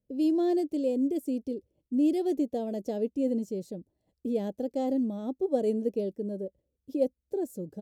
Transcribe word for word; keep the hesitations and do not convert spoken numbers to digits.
വിമാനത്തിൽ എൻ്റെ സീറ്റിൽ നിരവധി തവണ ചവിട്ടിയതിനു ശേഷം യാത്രക്കാരൻ മാപ്പ് പറയുന്നത് കേൾക്കുന്നത് എത്ര സുഖം.